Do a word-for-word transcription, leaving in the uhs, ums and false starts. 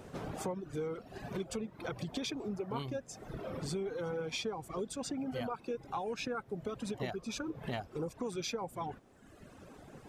from the electronic application in the market, mm. the uh, share of outsourcing in the yeah. market, our share compared to the competition, yeah. Yeah. and of course the share of our